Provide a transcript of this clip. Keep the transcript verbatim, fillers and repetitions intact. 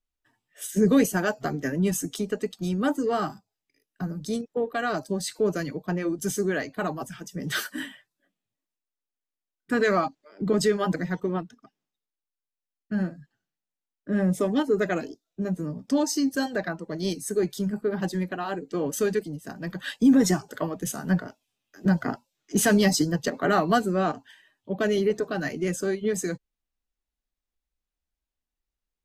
すごい下がったみたいなニュース聞いたときに、まずは、あの、銀行から投資口座にお金を移すぐらいからまず始めた。例えば、ごじゅうまんとかひゃくまんとか。うん。うん、そう、まずだから、なんつうの、投資残高のとこにすごい金額が初めからあると、そういう時にさ、なんか、今じゃんとか思ってさ、なんか、なんか、勇み足になっちゃうから、まずはお金入れとかないで、そういうニュースが